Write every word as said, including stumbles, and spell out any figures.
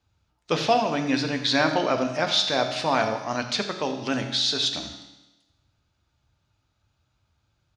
The following is an example of an F stab file on a typical Linux system.